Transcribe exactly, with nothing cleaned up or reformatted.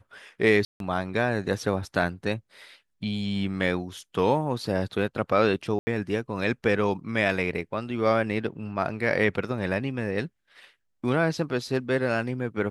Es un manga desde hace bastante y me gustó, o sea, estoy atrapado, de hecho voy al día con él, pero me alegré cuando iba a venir un manga, eh, perdón, el anime de él. Una vez empecé a ver el anime, pero